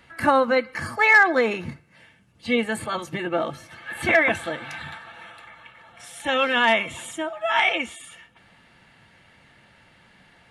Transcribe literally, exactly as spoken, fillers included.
COVID, clearly, Jesus loves me the most. Seriously. So nice, so nice.